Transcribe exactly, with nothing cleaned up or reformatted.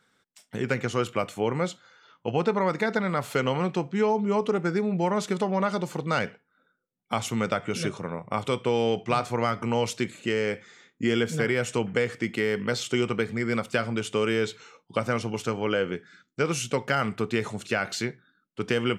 Ήταν και σε όλες τις πλατφόρμες. Οπότε πραγματικά ήταν ένα φαινόμενο το οποίο ομοιότερο, παιδί μου, μπορώ να σκεφτώ μονάχα το Fortnite. Ας πούμε μετά πιο σύγχρονο. Ναι. Αυτό το platform agnostic και η ελευθερία ναι. στον παίχτη και μέσα στο ίδιο το παιχνίδι να φτιάχνονται ιστορίες ο καθένας όπως το βολεύει. Δεν το συζητώ καν το τι έχουν φτιάξει. Το ότι έβλεπε